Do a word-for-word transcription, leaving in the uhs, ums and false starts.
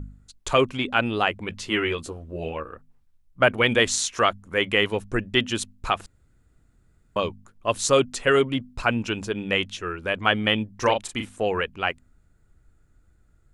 totally unlike materials of war. But when they struck, they gave off prodigious puffs of smoke, of so terribly pungent in nature that my men dropped before it like